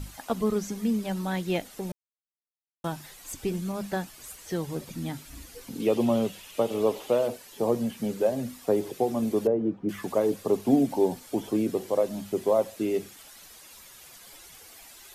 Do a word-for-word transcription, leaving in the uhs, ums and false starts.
або розуміння має спільнота з цього дня? Я думаю, перш за все, сьогоднішній день – це і спомин людей, які шукають притулку у своїй безпорадній ситуації.